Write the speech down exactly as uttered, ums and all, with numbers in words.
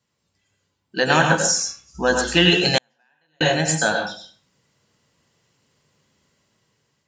Leonnatus was killed in a battle against the